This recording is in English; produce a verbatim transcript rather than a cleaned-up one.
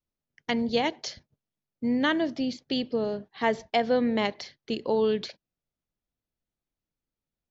And yet none of these people has ever met the old